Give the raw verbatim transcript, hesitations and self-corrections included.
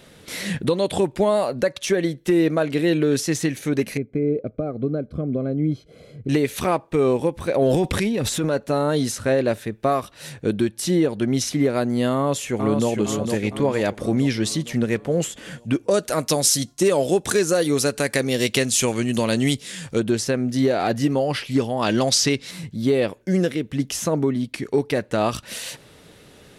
Dans notre point d'actualité, malgré le cessez-le-feu décrété par Donald Trump dans la nuit, les frappes repre- ont repris ce matin. Israël a fait part de tirs de missiles iraniens sur le ah, nord sur de son territoire et a promis, je cite, une réponse de haute intensité en représailles aux attaques américaines survenues dans la nuit de samedi à dimanche. L'Iran a lancé hier une réplique symbolique au Qatar.